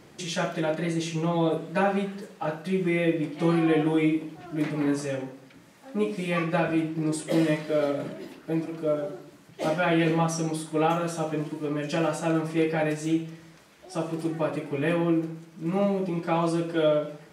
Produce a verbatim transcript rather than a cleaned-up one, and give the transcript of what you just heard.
șapte la treizeci și nouă, David atribuie victoriile lui, lui Dumnezeu. Nicăieri David nu spune că pentru că avea el masă musculară sau pentru că mergea la sală în fiecare zi s-a putut bate cu leul, nu din cauza că